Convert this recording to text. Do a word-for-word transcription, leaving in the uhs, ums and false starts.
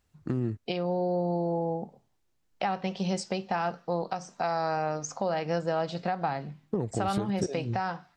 Hum, eu ela tem que respeitar o- as, as colegas dela de trabalho. não, Se com ela não certeza. respeitar,